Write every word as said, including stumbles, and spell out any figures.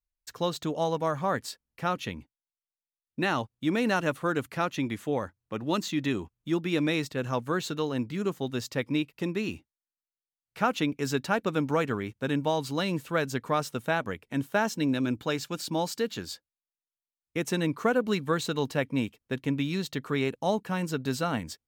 It's close to all of our hearts, couching. Now, you may not have heard of couching before, but once you do, you'll be amazed at how versatile and beautiful this technique can be. Couching is a type of embroidery that involves laying threads across the fabric and fastening them in place with small stitches. It's an incredibly versatile technique that can be used to create all kinds of designs,